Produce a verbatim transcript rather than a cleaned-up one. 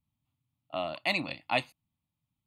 Uh, anyway, I